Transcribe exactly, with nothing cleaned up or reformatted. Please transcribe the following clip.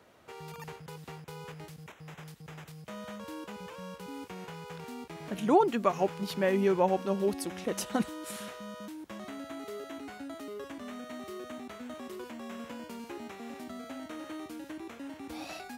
Es lohnt überhaupt nicht mehr, hier überhaupt noch hoch zu klettern.